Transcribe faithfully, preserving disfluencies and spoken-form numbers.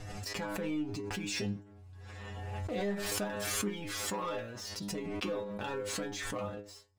caffeine depletion, air fat-free fryers to take guilt out of French fries.